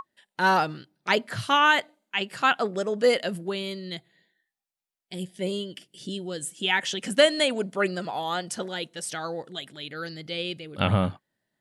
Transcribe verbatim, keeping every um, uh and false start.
Um, I caught I caught a little bit of when I think he was he actually because then they would bring them on to like the Star Wars like later in the day they would. Uh-huh.